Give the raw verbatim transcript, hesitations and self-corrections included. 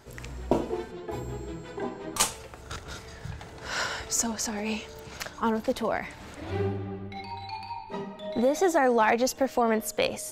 So sorry. On with the tour. This is our largest performance space.